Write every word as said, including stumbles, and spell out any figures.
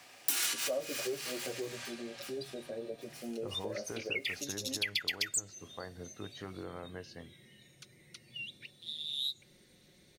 The hostess at the same joint awakens to find her two children are missing.